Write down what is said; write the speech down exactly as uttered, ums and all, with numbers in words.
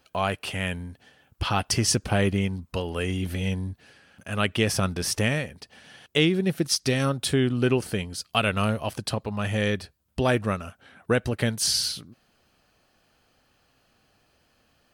I can participate in, believe in, and I guess understand. Even if it's down to little things. I don't know, off the top of my head, Blade Runner, Replicants.